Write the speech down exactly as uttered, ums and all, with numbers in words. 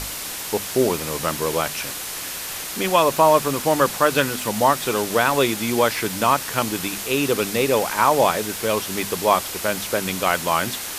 before the November election. Meanwhile, the fallout from the former president's remarks at a rally, the U S should not come to the aid of a NATO ally that fails to meet the bloc's defense spending guidelines.